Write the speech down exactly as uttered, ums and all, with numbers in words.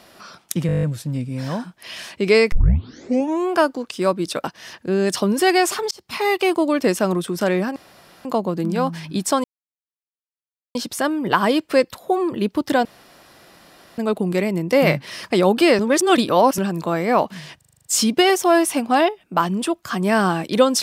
이게 무슨 얘기예요? 이게 공가구 기업이죠. 그 전 세계 삼십팔 개국을 대상으로 조사를 한 거거든요. 음. 이천이십삼 라이프 앳 홈 리포트라는 걸 공개를 했는데 음. 여기에 웰스너리엇을 한 거예요. 집에서의 생활 만족하냐 이런